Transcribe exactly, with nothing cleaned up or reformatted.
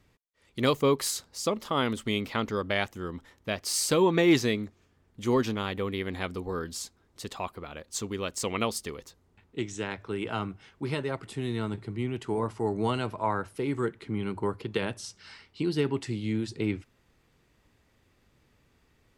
You know, folks, sometimes we encounter a bathroom that's so amazing, George and I don't even have the words to talk about it, so we let someone else do it. Exactly. Um, we had the opportunity on the Communitour for one of our favorite Communigore cadets. He was able to use a